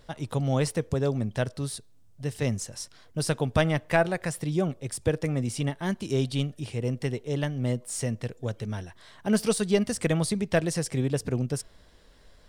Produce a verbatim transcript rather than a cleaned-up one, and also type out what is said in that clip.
y cómo este puede aumentar tus defensas. Nos acompaña Carla Castrillón, experta en medicina anti-aging y gerente de Elan Med Center Guatemala. A nuestros oyentes queremos invitarles a escribir las preguntas